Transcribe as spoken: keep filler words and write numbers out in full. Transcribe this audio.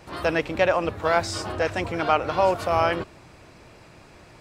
then they can get it on the press. They're thinking about it the whole time.